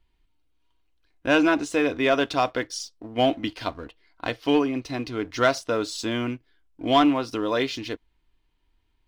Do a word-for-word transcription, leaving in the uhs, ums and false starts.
That is not to say that the other topics won't be covered. I fully intend to address those soon. One was the relationship